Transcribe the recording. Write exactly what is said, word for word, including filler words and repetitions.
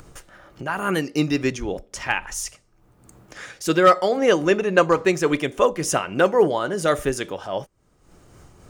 not on an individual task. So there are only a limited number of things that we can focus on. Number one is our physical health.